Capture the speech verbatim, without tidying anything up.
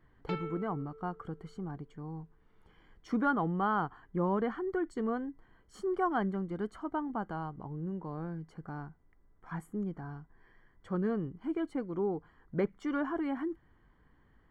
대부분의 엄마가 그렇듯이 말이죠. 주변 엄마 열에 한둘쯤은 신경안정제를 처방받아 먹는 걸 제가 봤습니다. 저는 해결책으로 맥주를 하루에 한